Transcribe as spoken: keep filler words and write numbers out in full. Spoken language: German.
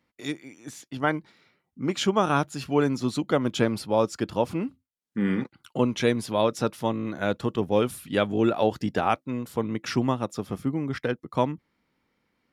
Äh, ist ich meine, Mick Schumacher hat sich wohl in Suzuka mit James Vowles getroffen Mhm. und James Vowles hat von äh, Toto Wolff ja wohl auch die Daten von Mick Schumacher zur Verfügung gestellt bekommen.